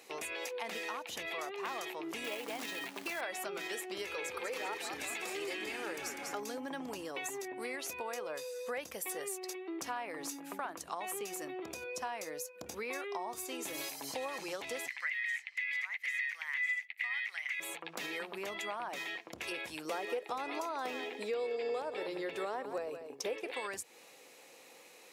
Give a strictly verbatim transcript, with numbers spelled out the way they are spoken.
and the option for a powerful V eight engine. Here are some of this vehicle's great options: heated mirrors, aluminum wheels, rear spoiler, brake assist, tires front all season, tires rear all season, four-wheel disc brakes, privacy glass, fog lamps, rear wheel drive. If you like it online, you'll love it in your driveway. Take it for a